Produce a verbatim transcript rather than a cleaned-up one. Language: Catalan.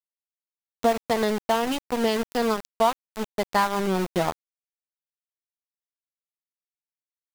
Per Sant Antoni comencen els focs i s'acaben els jocs.